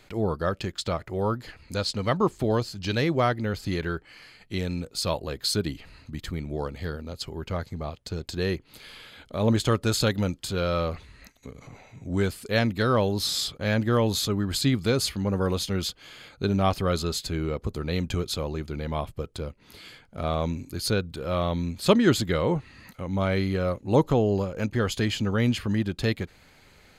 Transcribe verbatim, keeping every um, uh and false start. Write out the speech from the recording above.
org, artix dot org. That's November fourth, Janae Wagner Theater in Salt Lake City, between War and Hair, and that's what we're talking about uh, today. Uh, let me start this segment uh, with And Girls. And Girls, uh, we received this from one of our listeners. They didn't authorize us to uh, put their name to it, so I'll leave their name off. But uh, um, they said, um, some years ago, uh, my uh, local uh, N P R station arranged for me to take a